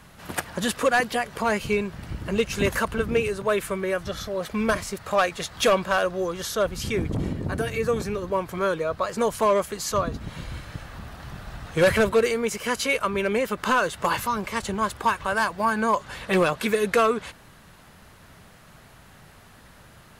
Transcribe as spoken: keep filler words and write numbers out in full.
I just put that jack pike in, and literally a couple of metres away from me I've just saw this massive pike just jump out of the water, just surface huge. I don't, it's obviously not the one from earlier, but it's not far off its size. You reckon I've got it in me to catch it? I mean, I'm here for perch, but if I can catch a nice pike like that, why not? Anyway, I'll give it a go.